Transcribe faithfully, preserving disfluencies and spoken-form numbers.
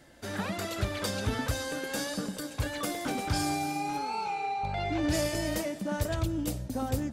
നേതരം